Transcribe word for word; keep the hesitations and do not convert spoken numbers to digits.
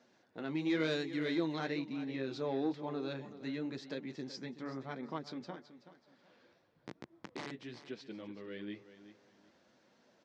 And I mean, you're a, you're a young lad, eighteen years old, one of the, the youngest debutants I think Durham have had in quite some time. Age is just a number, really.